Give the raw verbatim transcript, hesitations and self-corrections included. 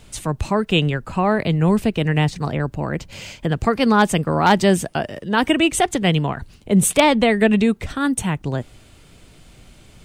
for parking your car in Norfolk International Airport, and the parking lots and garages uh, not going to be accepted anymore. Instead, they're going to do contactless.